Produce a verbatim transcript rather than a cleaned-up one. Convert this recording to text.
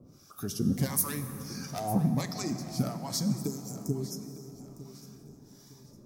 Christian McCaffrey, uh, Mike Leake, uh, Washington State.